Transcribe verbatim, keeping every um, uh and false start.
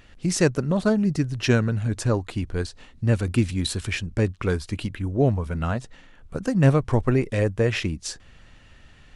He said that not only did the German hotel keepers never give you sufficient bedclothes to keep you warm overnight, but they never properly aired their sheets.